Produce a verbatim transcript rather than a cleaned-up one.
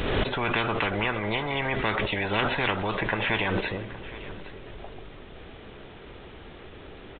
Приветствует этот обмен мнениями по активизации работы конференции.